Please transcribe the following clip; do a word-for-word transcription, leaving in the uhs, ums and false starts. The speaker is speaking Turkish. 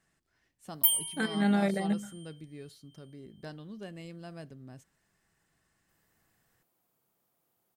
Sen o iki bin Aynen ondan öyle. sonrasını da biliyorsun tabii. Ben onu deneyimlemedim mesela.